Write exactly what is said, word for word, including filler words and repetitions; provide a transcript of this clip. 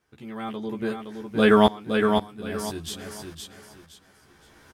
Looking around a little bit later on, later on, the message.